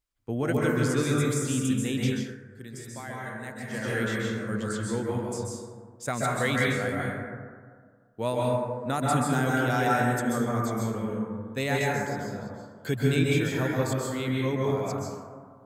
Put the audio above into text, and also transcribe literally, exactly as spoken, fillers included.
But what if the resilience of seeds in nature could inspire the next generation of emergency robots? Sounds crazy, right? Well, not to Naoki Aida and Mitsuharu Matsumoto. They asked themselves, could nature help us create robots